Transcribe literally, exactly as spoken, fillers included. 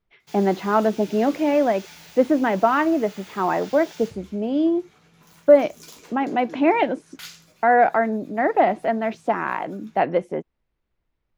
And the child is thinking, okay, like, this is my body, this is how I work, this is me. But my, my parents are, are nervous and they're sad that this is